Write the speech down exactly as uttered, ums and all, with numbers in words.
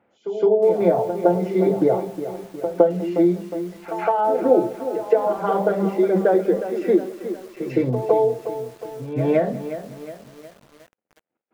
枢纽分析表分析插入交叉分析筛选器，请勾年